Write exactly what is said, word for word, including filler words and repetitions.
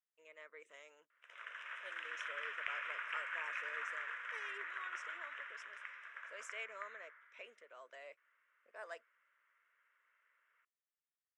and everything, and news stories about like car crashes and hey, we want to stay home for Christmas. So I stayed home and I painted all day. I got like